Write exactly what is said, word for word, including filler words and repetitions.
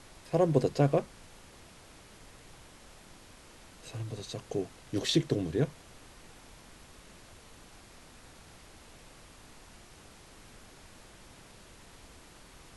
사람보다 작아? 사람보다 작고 육식 동물이야?